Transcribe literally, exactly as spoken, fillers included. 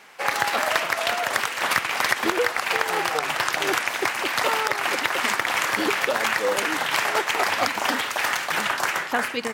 Klaus-Peter